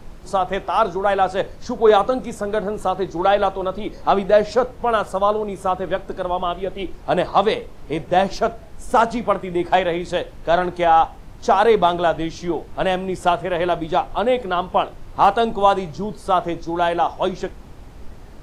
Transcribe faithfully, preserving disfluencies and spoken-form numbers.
સાથે તાર જોડાયેલા છે, શું કોઈ આતંકી સંગઠન સાથે જોડાયેલા તો નથી? આવી દહેશત પણ આ સવાલોની સાથે વ્યક્ત કરવામાં આવી હતી અને હવે એ દહેશત સાચી પડતી દેખાઈ રહી છે, કારણ કે આ ચારે બાંગ્લાદેશીઓ અને એમની સાથે રહેલા બીજા અનેક નામ પણ આતંકવાદી જૂથ સાથે જોડાયેલા હોઈ શકે